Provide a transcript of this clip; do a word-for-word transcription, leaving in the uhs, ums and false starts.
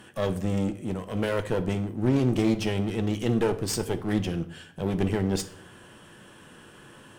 of the, you know, America being re-engaging in the Indo-Pacific region, and we've been hearing this